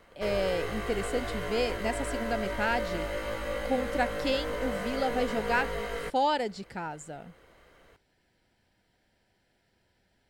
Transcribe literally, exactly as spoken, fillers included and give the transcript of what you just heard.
é interessante ver nessa segunda metade contra quem o Villa vai jogar fora de casa.